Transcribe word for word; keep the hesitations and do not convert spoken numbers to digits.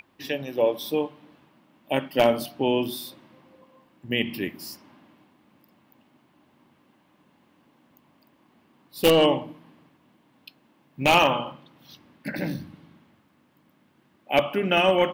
is also a transpose matrix. So now, up to now, what